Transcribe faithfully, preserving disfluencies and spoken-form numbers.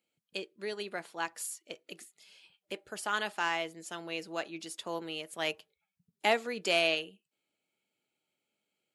it really reflects, it, it personifies in some ways what you just told me. It's like every day